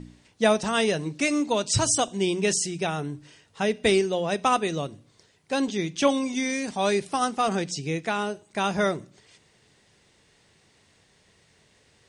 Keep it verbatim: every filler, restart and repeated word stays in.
猶太人經過七十年嘅時間喺被擄喺巴比倫，跟住終於可以翻翻去自己家家鄉。